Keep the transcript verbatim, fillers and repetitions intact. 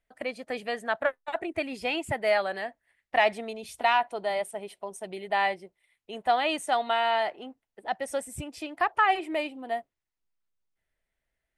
acredita, às vezes, na própria inteligência dela, né? Para administrar toda essa responsabilidade. Então é isso, é uma... a pessoa se sentir incapaz mesmo, né?